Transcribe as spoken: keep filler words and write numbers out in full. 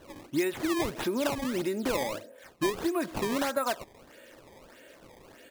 예수님을 증언하는 일인데 예수님을 증언하다가